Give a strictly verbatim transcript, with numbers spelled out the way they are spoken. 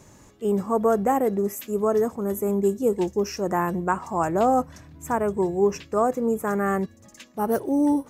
اینها با در دوستی وارد خونه زندگی گوگوش شدند و حالا سر گوگوش داد میزنند و به او